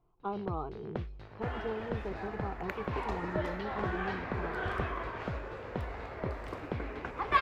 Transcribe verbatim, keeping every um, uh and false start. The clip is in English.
I'm Ronnie. Come join me as I talk about everything on the internet and in the